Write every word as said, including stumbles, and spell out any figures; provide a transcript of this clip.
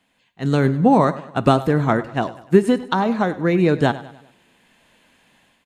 and learn more about their heart health. Visit i heart radio dot com.